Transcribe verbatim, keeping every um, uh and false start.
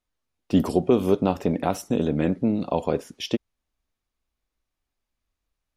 Die Gruppe wird nach den ersten Elementen auch als Stickstoff